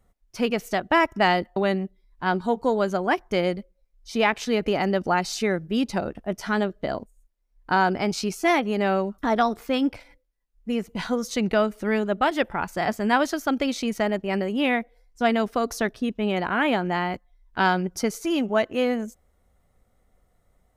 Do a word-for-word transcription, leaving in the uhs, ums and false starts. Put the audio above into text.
take a step back, that when um, Hochul was elected, she actually at the end of last year vetoed a ton of bills. Um, and she said, you know, I don't think these bills should go through the budget process. And that was just something she said at the end of the year. So I know folks are keeping an eye on that um, to see what is